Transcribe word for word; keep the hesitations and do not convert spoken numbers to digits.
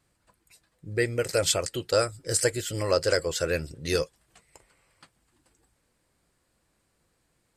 Behin bertan sartuta, ez dakizu nola aterako zaren, dio.